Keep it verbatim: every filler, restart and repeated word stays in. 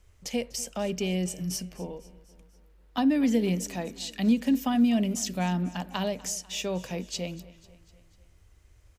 tips, ideas and support. I'm a resilience coach and you can find me on Instagram at Alex Shaw Coaching.